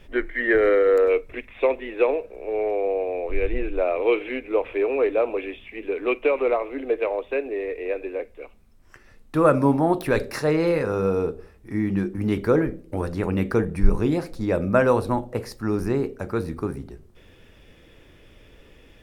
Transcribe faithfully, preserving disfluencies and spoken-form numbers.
Depuis euh, plus de cent dix ans, on réalise la revue de l'Orphéon, et là, moi, je suis l'auteur de la revue, le metteur en scène et, et un des acteurs. Toi, à un moment, tu as créé euh, une, une école, on va dire une école du rire, qui a malheureusement explosé à cause du Covid.